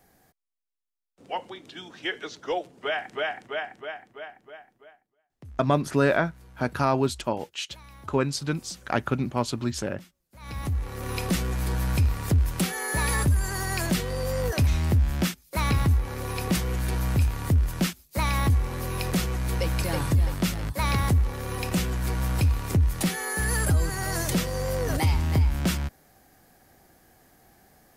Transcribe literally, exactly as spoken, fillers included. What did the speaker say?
What we do here is go back, back, back, back, back, back, back. A month later, her car was torched. Coincidence? I couldn't possibly say.